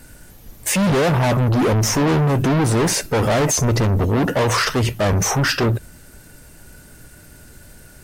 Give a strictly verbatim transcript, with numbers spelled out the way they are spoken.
Viele haben die empfohlene Dosis bereits mit dem Brotaufstrich beim Frühstück